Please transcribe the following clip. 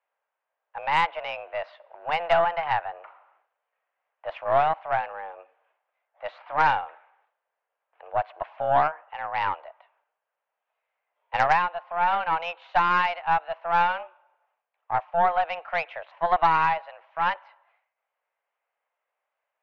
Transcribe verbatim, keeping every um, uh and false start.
imagining this window into heaven, this royal throne room, this throne, and what's before and around it. And around the throne, on each side of the throne, are four living creatures, full of eyes in front